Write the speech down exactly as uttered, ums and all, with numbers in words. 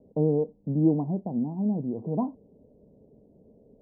เออดีลมาให้แต่งหน้าให้หน่อยดิโอเคปะ